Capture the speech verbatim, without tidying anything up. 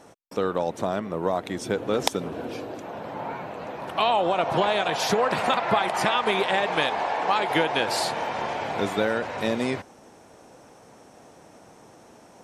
third all-time the Rockies hit list. And oh, what a play on a short hop by Tommy Edman. My goodness. Is there any